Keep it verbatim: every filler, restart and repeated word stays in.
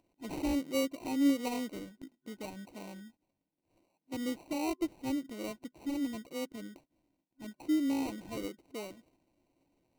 I can't work any longer, began Tom. When we saw the front door of the tenement opened, and two men hurried forth.